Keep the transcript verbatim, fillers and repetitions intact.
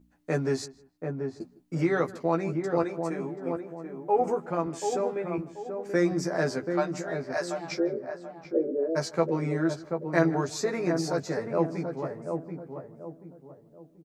And this and this year of twenty twenty-two overcome so many things as a country, as a church, last couple of years, and we're sitting in such a healthy place.